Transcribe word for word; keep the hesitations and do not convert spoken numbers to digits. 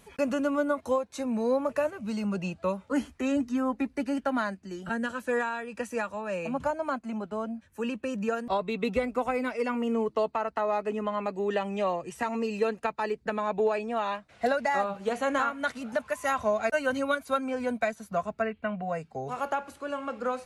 Ganda naman ng kotse mo. Magkano bili mo dito? Uy, thank you. fifty K to monthly. Ah, naka-Ferrari kasi ako eh. O, magkano monthly mo doon? Fully paid yon. O, bibigyan ko kayo ng ilang minuto para tawagan yung mga magulang nyo. Isang milyon kapalit na mga buhay nyo ah. Hello, Dad. Oh, yes, anak. Um, nakidnap kasi ako. Ito yun, he wants one million pesos daw kapalit ng buhay ko. Kakatapos ko lang mag-grocery.